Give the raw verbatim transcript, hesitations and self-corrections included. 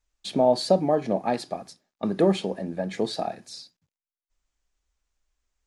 small submarginal eye spots on the dorsal and ventral sides.